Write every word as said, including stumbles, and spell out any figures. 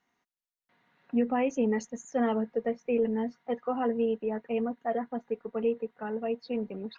Juba esimestest sõnavõttudest ilmnes, et kohalviibijad ei mõtle rahvastikupoliitika all vaid sündimust.